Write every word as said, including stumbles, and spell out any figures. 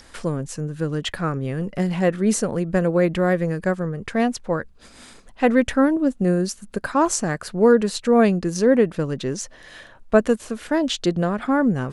influence in the village commune and had recently been away driving a government transport, had returned with news that the Cossacks were destroying deserted villages, but that the French did not harm them.